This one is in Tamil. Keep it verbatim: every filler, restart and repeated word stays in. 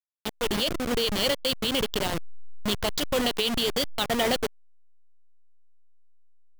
அப்படியே உன்னுடைய நேரத்தை வீணடிக்கிறாய். நீ கற்றுக்கொள்ள வேண்டியது கடலளவு.